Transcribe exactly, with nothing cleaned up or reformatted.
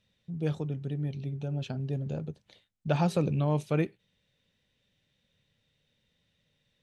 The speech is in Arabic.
بياخد البريمير ليج، ده مش عندنا ده ابدا. ده حصل ان هو فريق